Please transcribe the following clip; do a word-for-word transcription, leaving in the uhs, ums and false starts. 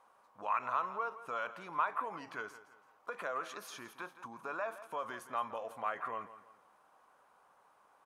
one hundred thirty micrometers. The carriage is shifted to the left for this number of micron.